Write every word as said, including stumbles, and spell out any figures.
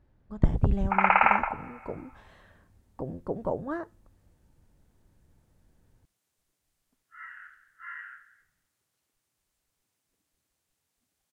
có thể đi leo lên cái đó cũng cũng cũng cũng cũng á.